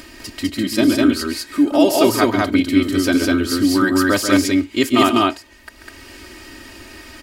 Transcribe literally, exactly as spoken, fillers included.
to two senators who also, also happened to be two senators who were expressing, if not